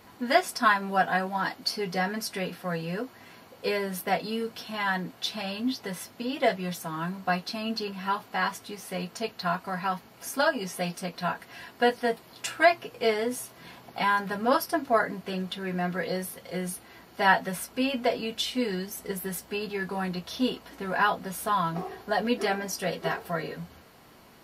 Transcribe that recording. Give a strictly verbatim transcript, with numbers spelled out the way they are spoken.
This time what I want to demonstrate for you is that you can change the speed of your song by changing how fast you say tick-tock or how slow you say tick-tock. But the trick is, and the most important thing to remember is, is that the speed that you choose is the speed you're going to keep throughout the song. Let me demonstrate that for you.